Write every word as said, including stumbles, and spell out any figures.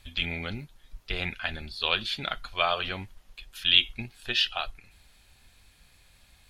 Bedingungen der in einem solchen Aquarium gepflegten Fischarten.